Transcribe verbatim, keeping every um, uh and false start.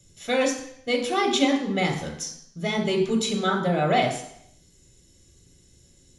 First, they tried gentle methods, then they put him under arrest.